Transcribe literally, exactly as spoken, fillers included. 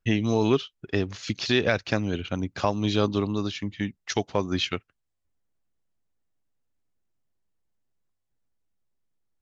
Şey mi olur? E, bu fikri erken verir. Hani kalmayacağı durumda da çünkü çok fazla iş var.